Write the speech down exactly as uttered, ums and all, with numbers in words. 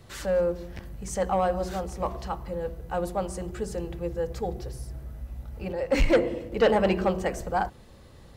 So he said, oh, I was once locked up in a, I was once imprisoned with a tortoise. You know, you don't have any context for that.